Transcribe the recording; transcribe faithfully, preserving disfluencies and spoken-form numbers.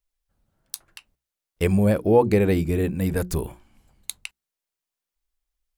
ĩmwe wongerere igĩrĩ na ithatũ.